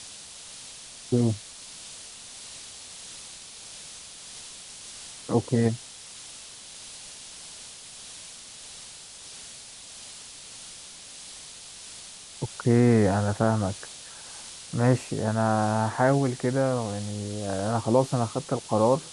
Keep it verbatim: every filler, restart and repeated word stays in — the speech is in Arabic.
مم. اوكي. اوكي انا فاهمك. ماشي، انا هحاول كده يعني. انا خلاص انا خدت القرار.